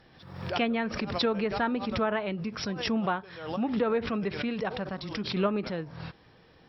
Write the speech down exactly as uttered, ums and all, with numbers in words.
Kenyans Kipchoge, Sami Kitwara and Dickson Chumba moved away from the field after thirty-two kilometers.